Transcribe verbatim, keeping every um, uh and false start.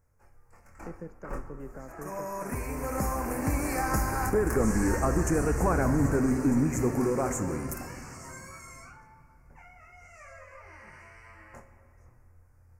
E pertanto vietato. Bergambir aduce răcoarea muntelui în mijlocul orașului.